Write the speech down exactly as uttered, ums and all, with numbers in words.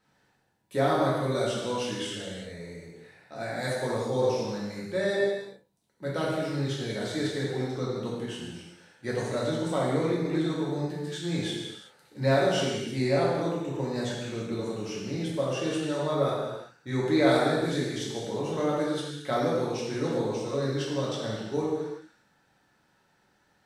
Και άμα κιόλας δώσεις ε, εύκολο χώρο στον Ενίτε, μετά αρχίζουν οι συνεργασίες και οι πολιτικές αντιμετωπίσεις. Για τον Φραντζέσκο Φαριόλι μου λέει για τον προπονητή της Νης. Νεαρός ηλικία, πρώτο του χρονιά σε υψηλό επίπεδο φωτοσυνής, παρουσίασε μια ομάδα η οποία δεν παίζει ελκυστικό ποδόσφαιρο, αλλά παίζει καλό ποδόσφαιρο, σκληρό ποδόσφαιρο, είναι δύσκολο να της κάνει γκολ.